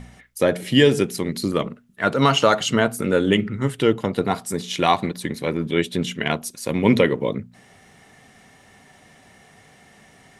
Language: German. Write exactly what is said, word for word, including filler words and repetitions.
seit vier Sitzungen zusammen. Er hat immer starke Schmerzen in der linken Hüfte, konnte nachts nicht schlafen bzw. durch den Schmerz ist er munter geworden.